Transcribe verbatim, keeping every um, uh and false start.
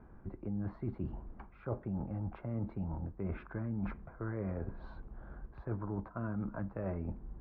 in the city, shopping and chanting their strange prayers several times a day.